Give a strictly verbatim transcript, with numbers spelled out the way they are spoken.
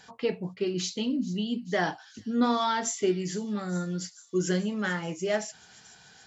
Por quê? Porque eles têm vida. Nós, seres humanos, os animais e as